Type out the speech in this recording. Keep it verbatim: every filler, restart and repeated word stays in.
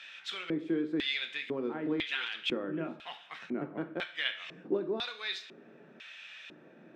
Sort of make sure it's you're going to dig one of the plagiarism charges. No. No. Okay. Look, a lot of ways.